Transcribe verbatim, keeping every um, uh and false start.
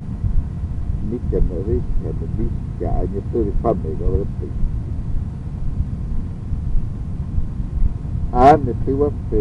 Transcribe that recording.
Mikä me riskäämme miskään, ja pyri pameilla leppi. Ääne tuoppe.